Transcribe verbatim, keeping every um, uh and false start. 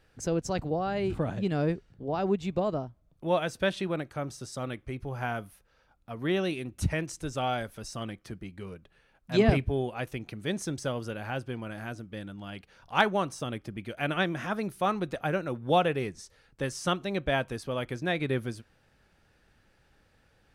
So it's like, why, right. you know, why would you bother? Well, especially when it comes to Sonic, people have a really intense desire for Sonic to be good. And yeah. people, I think, convince themselves that it has been when it hasn't been. And like, I want Sonic to be good. And I'm having fun with it. I don't know what it is. There's something about this where like as negative as...